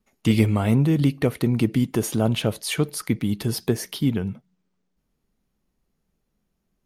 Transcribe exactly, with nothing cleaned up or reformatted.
Die Gemeinde liegt auf dem Gebiet des Landschaftsschutzgebietes Beskiden.